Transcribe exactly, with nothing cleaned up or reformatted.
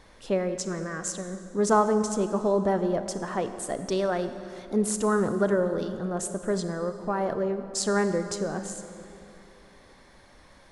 Carried to my master, resolving to take a whole bevy up to the heights at daylight and storm it literally unless the prisoner were quietly surrendered to us.